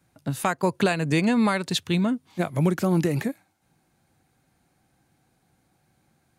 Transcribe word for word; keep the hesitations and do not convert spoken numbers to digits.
Vaak ook kleine dingen, maar dat is prima. Ja, waar moet ik dan aan denken?